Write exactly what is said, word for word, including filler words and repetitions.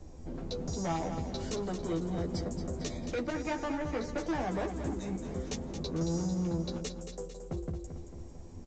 Wow সুন্দর clean হয়েছে। এবার কি আমরা ফেস প্যাক লাগাবো?